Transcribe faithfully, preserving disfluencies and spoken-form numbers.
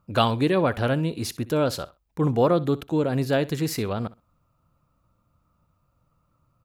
गांवगिऱ्या वाठारांनी इस्पितळ आसा, पूण बरो दोतोर आनी जाय तशी सेवा ना.